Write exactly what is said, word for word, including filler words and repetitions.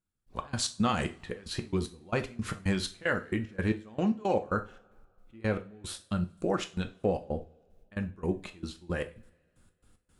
Last night, as he was alighting from his carriage at his own door, he had a most unfortunate fall and broke his leg.